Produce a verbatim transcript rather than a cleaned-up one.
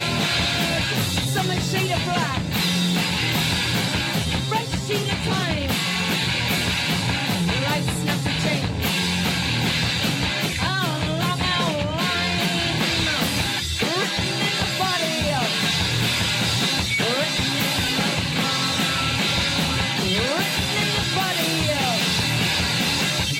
Some shade of black. Fresh sheet of time. Life snaps a chain. Along our line. Written in the body. Written in the mind. Written in the body.